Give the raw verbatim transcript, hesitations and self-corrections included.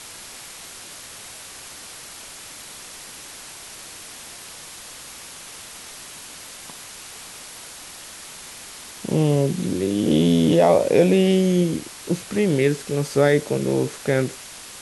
Hum, ele, ele, os primeiros que lançou aí quando os cantos